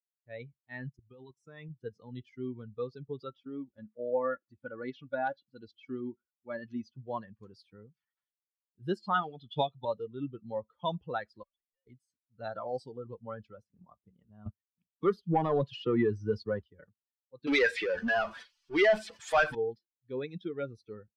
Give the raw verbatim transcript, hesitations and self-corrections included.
Okay, and the bullet thing, that's only true when both inputs are true, and or the federation badge, that is true when at least one input is true. This time I want to talk about a little bit more complex logic gates that are also a little bit more interesting in my opinion. Now, first one I want to show you is this right here. What do we have here? Now, we have five volt going into a resistor